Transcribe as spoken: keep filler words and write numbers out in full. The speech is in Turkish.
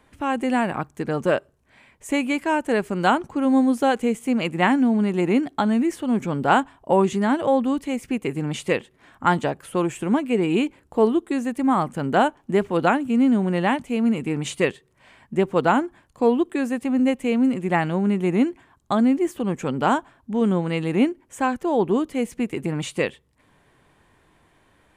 ifadeler aktarıldı. S G K tarafından kurumumuza teslim edilen numunelerin analiz sonucunda orijinal olduğu tespit edilmiştir. Ancak soruşturma gereği kolluk gözetimi altında depodan yeni numuneler temin edilmiştir. Depodan kolluk gözetiminde temin edilen numunelerin analiz sonucunda bu numunelerin sahte olduğu tespit edilmiştir.